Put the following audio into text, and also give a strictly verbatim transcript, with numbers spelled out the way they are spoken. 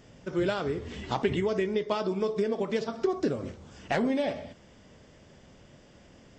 වෙලාවේ අපි කිව්වා දෙන්න එපා දුන්නොත් එහෙම කොටිය ශක්තිමත් වෙනවා කියලා. ඇහුවේ නෑ.